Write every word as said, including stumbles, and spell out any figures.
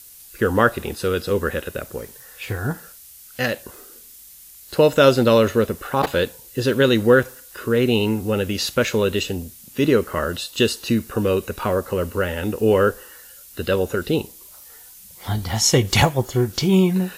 pure marketing, so it's overhead at that point. Sure. At twelve thousand dollars worth of profit, is it really worth creating one of these special edition video cards just to promote the PowerColor brand or the Devil thirteen? It does say Devil thirteen.